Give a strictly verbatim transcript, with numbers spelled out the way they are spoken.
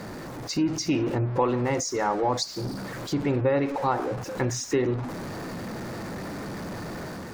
T T and Polynesia watched him, keeping very quiet and still.